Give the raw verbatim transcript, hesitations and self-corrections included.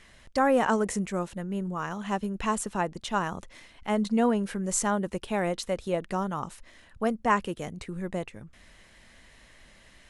Darya Alexandrovna, meanwhile, having pacified the child, and knowing from the sound of the carriage that he had gone off, went back again to her bedroom.